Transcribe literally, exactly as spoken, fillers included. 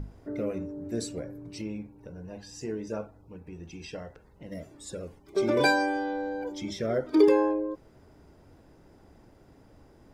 going this way. G, then the next series up would be the G sharp and A. So G, G sharp,